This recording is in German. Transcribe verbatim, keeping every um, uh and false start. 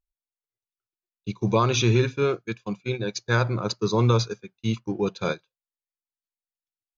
Die kubanische Hilfe wird von vielen Experten als besonders effektiv beurteilt.